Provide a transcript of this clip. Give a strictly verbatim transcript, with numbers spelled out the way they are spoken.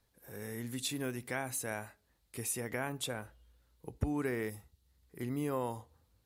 eh, il vicino di casa che si aggancia, oppure il mio